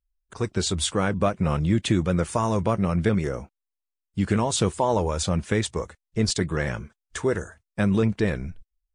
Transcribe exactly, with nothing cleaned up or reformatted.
Click the subscribe button on YouTube and the follow button on Vimeo. You can also follow us on Facebook, Instagram, Twitter, and LinkedIn.